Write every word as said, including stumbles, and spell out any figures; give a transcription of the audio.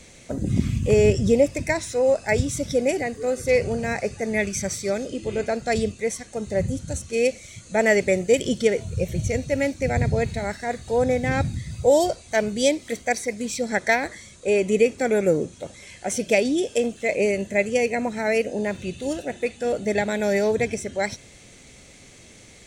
Eh, y en este caso, ahí se genera entonces una externalización y por lo tanto hay empresas contratistas que van a depender y que eficientemente van a poder trabajar con ENAP o también prestar servicios acá eh, directo al oleoducto. Así que ahí entra, entraría, digamos, a haber una amplitud respecto de la mano de obra que se pueda